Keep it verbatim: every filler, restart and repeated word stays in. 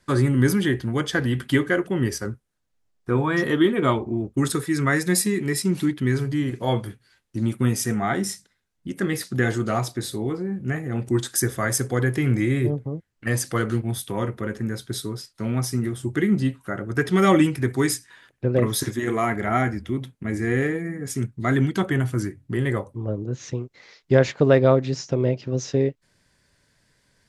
sozinho do mesmo jeito, não vou deixar de ir porque eu quero comer, sabe? Então é, é bem legal. O curso eu fiz mais nesse, nesse intuito mesmo de, óbvio, de me conhecer mais e também se puder ajudar as pessoas, é, né? É um curso que você faz, você pode atender, Uhum. né? Você pode abrir um consultório, pode atender as pessoas. Então, assim, eu super indico, cara. Vou até te mandar o link depois para você Beleza. ver lá a grade e tudo, mas é, assim, vale muito a pena fazer. Bem legal. Manda sim. E eu acho que o legal disso também é que você